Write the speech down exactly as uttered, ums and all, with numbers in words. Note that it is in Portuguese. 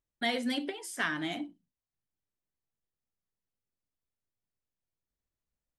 Mas nem pensar, né?